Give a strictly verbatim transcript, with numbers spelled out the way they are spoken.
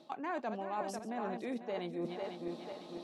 Näytä mulle lapset, meillä on nyt yhteinen juttu.